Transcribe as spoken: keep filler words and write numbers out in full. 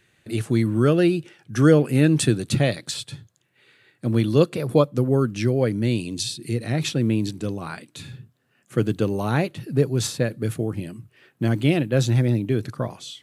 If we really drill into the text and we look at what the word joy means, it actually means delight. For the delight that was set before him. Now, again, it doesn't have anything to do with the cross.